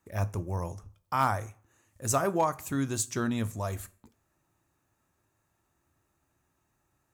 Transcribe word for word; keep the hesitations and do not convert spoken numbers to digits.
at the world. I, as I walk through this journey of life,